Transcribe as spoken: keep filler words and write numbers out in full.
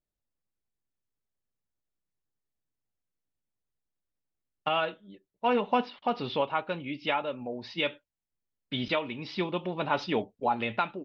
啊、或或或者说它跟瑜伽的某些比较灵修的部分它是有关联，但不